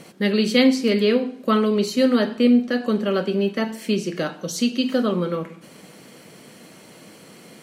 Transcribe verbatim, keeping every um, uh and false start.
Negligència lleu quan l'omissió no atempta contra la dignitat física o psíquica del menor.